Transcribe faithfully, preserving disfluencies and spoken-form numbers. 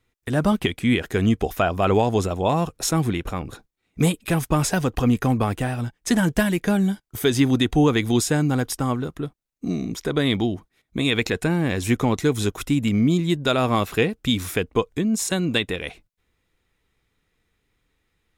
La Banque Q est reconnue pour faire valoir vos avoirs sans vous les prendre. Mais quand vous pensez à votre premier compte bancaire, tu sais, dans le temps à l'école, là, vous faisiez vos dépôts avec vos scènes dans la petite enveloppe. Là. Hum, c'était bien beau. Mais avec le temps, ce vieux compte-là vous a coûté des milliers de dollars en frais, puis vous ne faites pas une scène d'intérêt.